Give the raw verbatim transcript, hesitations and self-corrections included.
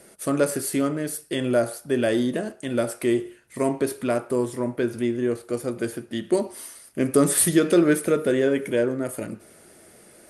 Son las sesiones en las de la ira, en las que rompes platos, rompes vidrios, cosas de ese tipo. Entonces yo tal vez trataría de crear una franquicia